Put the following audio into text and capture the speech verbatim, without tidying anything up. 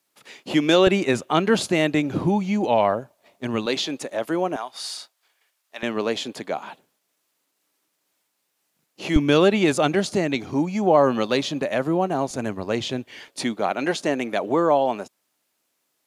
Humility is understanding who you are in relation to everyone else and in relation to God. Humility is understanding who you are in relation to everyone else and in relation to God. Understanding that we're all on the